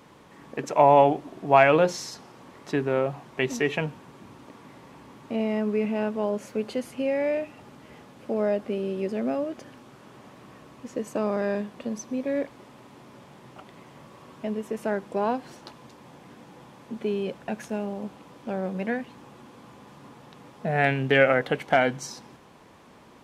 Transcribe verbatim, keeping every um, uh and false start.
It's all wireless to the base station. And we have all switches here for the user mode. This is our transmitter. And this is our gloves, the accelerometer. And there are touch pads